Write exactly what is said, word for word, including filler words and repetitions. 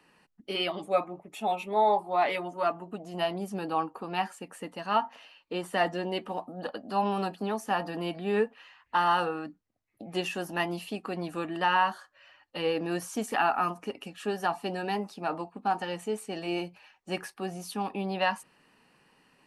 Et on voit beaucoup de changements, on voit et on voit beaucoup de dynamisme dans le commerce et cetera et ça a donné pour d dans mon opinion, ça a donné lieu à, heu, des choses magnifiques au niveau de l'art et mais aussi c'est à un qu quelque chose un phénomène qui m'a beaucoup intéressée, c'est les expositions univers